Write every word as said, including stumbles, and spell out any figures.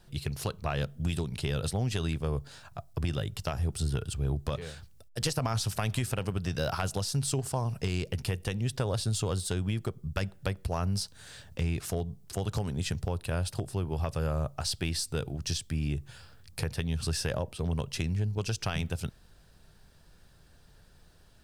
You can flick by it. We don't care. As long as you leave a, a wee like, that helps us out as well. But yeah. just a massive thank you for everybody that has listened so far uh, and continues to listen. So as I say, we've got big, big plans uh, for for the Comic Nation podcast. Hopefully we'll have a, a space that will just be continuously set up, so we're not changing. We're just trying different